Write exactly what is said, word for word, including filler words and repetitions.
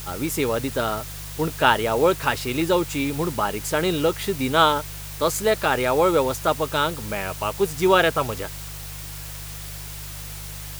हांवी सेवा दितां, पूण कार्यावळ खाशेली जावची म्हूण बारीकसाणेन लक्ष दिना तसल्या कार्यावळ वेवस्थापकांक मेळपाकूच जिवार येता म्हज्या.